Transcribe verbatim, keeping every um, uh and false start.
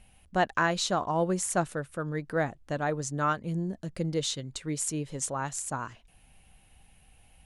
but I shall always suffer from regret that I was not in a condition to receive his last sigh.